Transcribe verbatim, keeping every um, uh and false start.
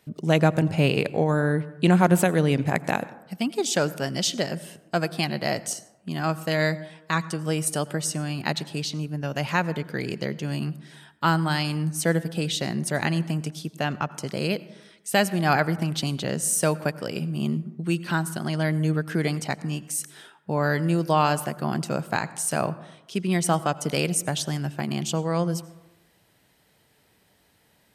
leg up in pay? Or, you know, how does that really impact that? I think it shows the initiative of a candidate. You know, if they're actively still pursuing education, even though they have a degree, they're doing online certifications or anything to keep them up to date. Because as we know, everything changes so quickly. I mean, we constantly learn new recruiting techniques or new laws that go into effect. So keeping yourself up to date, especially in the financial world, is